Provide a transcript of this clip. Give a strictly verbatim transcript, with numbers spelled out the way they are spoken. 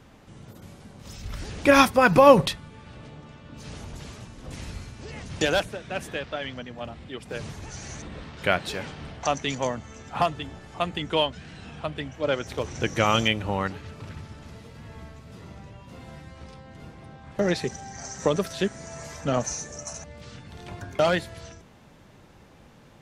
Get off my boat! Yeah, that's the, that's the timing when you wanna use the... Gotcha. Hunting horn. Hunting, hunting gong. Hunting, whatever it's called. The gonging horn. Where is he? Front of the ship? No. No, he's...